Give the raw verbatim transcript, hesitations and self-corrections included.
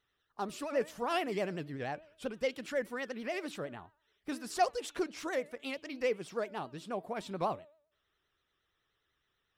I'm sure they're trying to get him to do that so that they can trade for Anthony Davis right now. Because the Celtics could trade for Anthony Davis right now. There's no question about it.